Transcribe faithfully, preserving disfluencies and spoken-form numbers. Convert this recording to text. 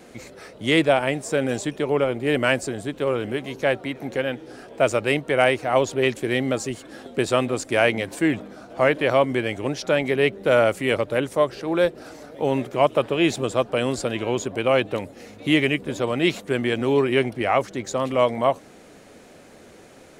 jeder einzelnen Südtirolerin, jedem einzelnen Südtiroler die Möglichkeit bieten können, dass er den Bereich auswählt, für den er sich besonders geeignet fühlt. Heute haben wir den Grundstein gelegt für die Hotelfachschule. Und gerade der Tourismus hat bei uns eine große Bedeutung. Hier genügt es aber nicht, wenn wir nur irgendwie Aufstiegsanlagen machen.